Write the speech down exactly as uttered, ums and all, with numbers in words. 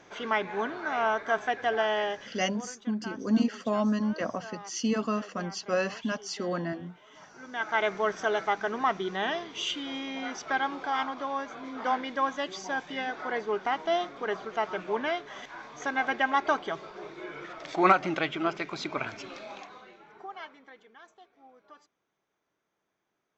glänzten die Uniformen der Offiziere von zwölf Nationen. Care vor să le facă numai bine și sperăm că anul două mii douăzeci să fie cu rezultate, cu rezultate bune, să ne vedem la Tokyo. Cu una dintre gimnaste cu siguranță. Cu una dintre gimnaste cu toți